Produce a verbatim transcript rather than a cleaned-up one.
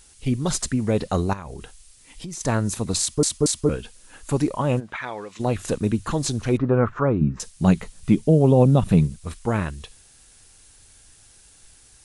He must be read aloud. He stands for the spirit, for the iron power of life that may be concentrated in a phrase, like the all or nothing of Brand.